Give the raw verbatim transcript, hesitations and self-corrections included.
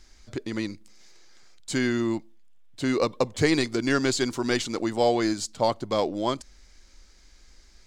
I mean, to to uh, obtaining the near-miss information that we've always talked about want.